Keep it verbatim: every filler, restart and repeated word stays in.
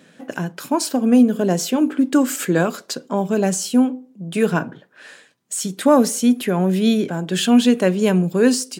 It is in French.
à transformer une relation plutôt flirt en relation durable. Si toi aussi tu as envie de changer ta vie amoureuse,